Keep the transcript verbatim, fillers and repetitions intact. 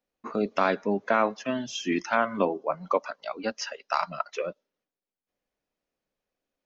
要去大埔滘樟樹灘路搵個朋友一齊打麻雀